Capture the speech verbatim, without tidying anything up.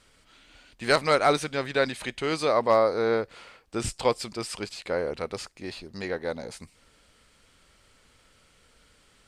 Die werfen halt alles ja wieder in die Fritteuse, aber äh, das ist trotzdem, das ist richtig geil, Alter. Das gehe ich mega gerne essen.